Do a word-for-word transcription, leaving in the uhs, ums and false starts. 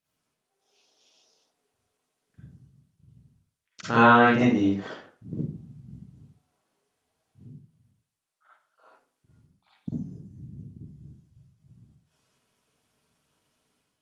Ah, entendi.